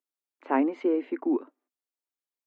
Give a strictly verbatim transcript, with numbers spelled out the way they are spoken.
Tegneseriefigur